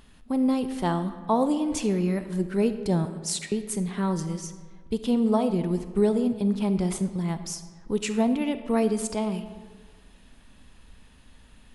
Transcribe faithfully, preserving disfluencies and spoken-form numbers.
When night fell, all the interior of the great dome, streets and houses, became lighted with brilliant incandescent lamps, which rendered it bright as day.